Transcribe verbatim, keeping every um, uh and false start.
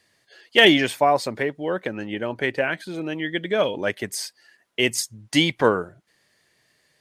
Yeah, you just file some paperwork and then you don't pay taxes and then you're good to go. Like it's it's deeper